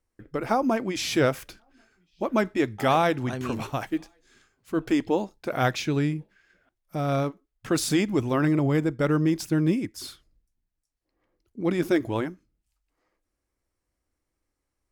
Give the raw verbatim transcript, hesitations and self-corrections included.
But how might we shift? What might be a guide we'd I mean, provide for people to actually uh, proceed with learning in a way that better meets their needs? What do you think, William?